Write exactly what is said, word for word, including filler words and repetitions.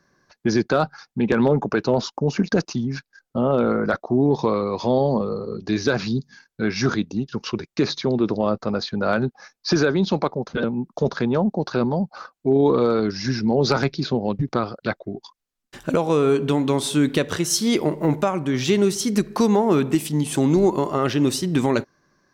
des États, mais également une compétence consultative. Hein, euh, la Cour euh, rend euh, des avis euh, juridiques, donc sur des questions de droit international. Ces avis ne sont pas contra- contraignants, contrairement aux euh, jugements, aux arrêts qui sont rendus par la Cour. Alors, euh, dans, dans ce cas précis, on, on parle de génocide. Comment euh, définissons-nous un, un génocide devant la Cour ?